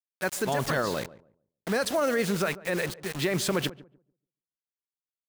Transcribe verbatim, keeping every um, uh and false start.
That's the voluntarily. difference. I mean, that's one of the reasons, like, and it, James so much